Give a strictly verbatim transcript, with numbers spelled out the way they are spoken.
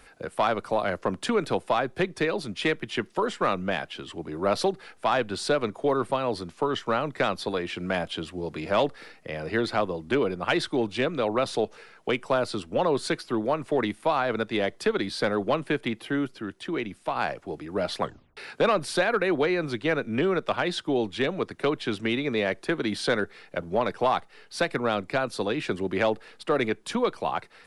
At five o'clock, from two until five, Pigtails and championship first-round matches will be wrestled. Five to seven quarterfinals and first-round consolation matches will be held. And here's how they'll do it. In the high school gym, they'll wrestle weight classes one oh six through one forty-five, and at the activity center, one fifty-two through two eighty-five will be wrestling. Then on Saturday, weigh-ins again at noon at the high school gym with the coaches meeting in the activity center at one o'clock. Second round consolations will be held starting at two o'clock.